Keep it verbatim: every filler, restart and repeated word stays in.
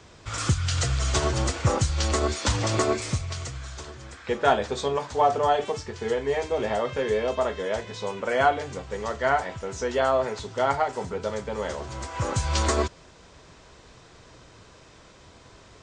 ¿Qué tal? Estos son los cuatro iPods que estoy vendiendo. Les hago este video para que vean que son reales. Los tengo acá, están sellados en su caja, completamente nuevos.